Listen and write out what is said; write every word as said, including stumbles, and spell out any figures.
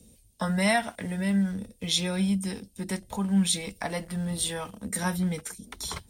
En mer, le même géoïde peut être prolongé à l'aide de mesures gravimétriques.